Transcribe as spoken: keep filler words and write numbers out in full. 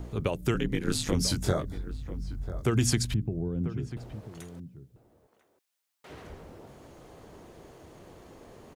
about thirty meters from Sutab. thirty-six people were injured.